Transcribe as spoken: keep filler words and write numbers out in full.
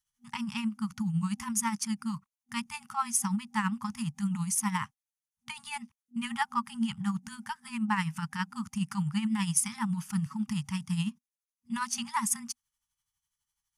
Anh em cược thủ mới tham gia chơi cược, cái tên coin sáu mươi tám có thể tương đối xa lạ. Tuy nhiên, nếu đã có kinh nghiệm đầu tư các game bài và cá cược thì cổng game này sẽ là một phần không thể thay thế. Nó chính là sân